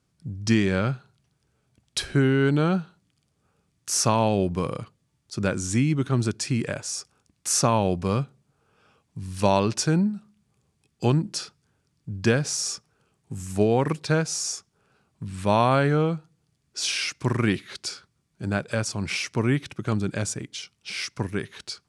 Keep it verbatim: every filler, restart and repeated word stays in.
dir, Töne, Zauber. So that Z becomes a T S. Zauber, walten und des Wortes, weil spricht. And that S on spricht becomes an S H. Spricht.